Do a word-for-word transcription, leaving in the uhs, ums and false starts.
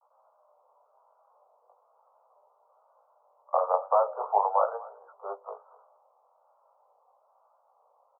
a la parte formales y discretas.